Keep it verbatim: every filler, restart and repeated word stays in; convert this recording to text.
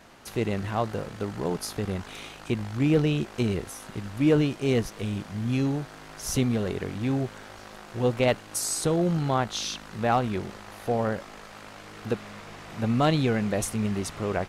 fit in, how the, the roads fit in. It really is. It really is a new simulator. You will get so much value for the the money you're investing in this product.